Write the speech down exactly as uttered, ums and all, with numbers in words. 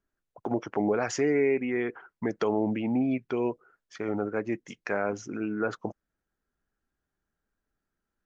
Como que pongo la serie, me tomo un vinito, si hay unas galletitas, las